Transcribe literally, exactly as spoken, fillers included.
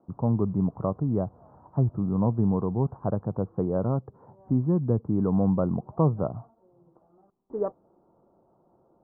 الكونغو الديمقراطية، حيث ينظم روبوت حركة السيارات في جادة لومومبا المكتظة.